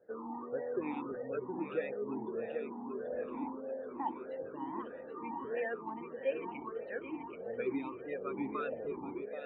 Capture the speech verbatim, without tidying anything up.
Let's see, let's see Jake Blue, Jake Blue. Recently I wanted to date again. Maybe I'll see if I can find, see if I can find.